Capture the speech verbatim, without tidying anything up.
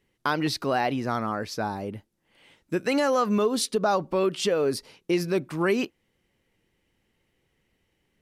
I'm just glad he's on our side. The thing I love most about boat shows is the great